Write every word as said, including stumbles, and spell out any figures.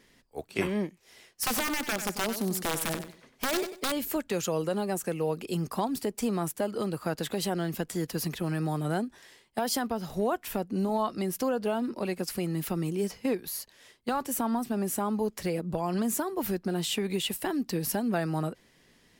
Okej. Okay. Mm. Susanna har alltså till oss, hon skriver så här: hej, jag är i fyrtioårsåldern, har ganska låg inkomst, jag är timanställd undersköterska och tjänar ungefär tio tusen kronor i månaden. Jag har kämpat hårt för att nå min stora dröm och lyckats få in min familj i ett hus. Jag har tillsammans med min sambo tre barn. Min sambo får ut mellan tjugo och tjugofem tusen varje månad.